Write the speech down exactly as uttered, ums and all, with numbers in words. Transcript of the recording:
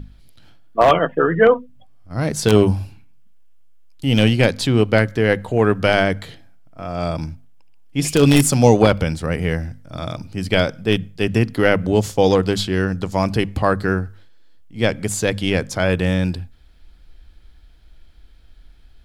All right, here we go. All right, so, you know, you got Tua back there at quarterback. Um, he still needs some more weapons right here. Um, he's got they they did grab Will Fuller this year, Devontae Parker. You got Gesicki at tight end.